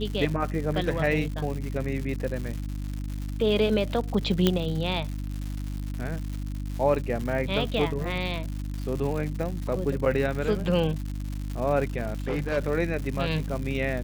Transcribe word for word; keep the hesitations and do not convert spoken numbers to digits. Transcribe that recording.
ठीक है, दिमाग की कमी तो है ही, खून की कमी भी तेरे में। तेरे में तो कुछ भी नहीं है, हैं? और क्या, मैं एकदम शुद्ध हूँ, शुद्ध हूँ एकदम, सब कुछ बढ़िया मेरे में। और क्या, सही है, थोड़ी ना दिमाग की कमी है,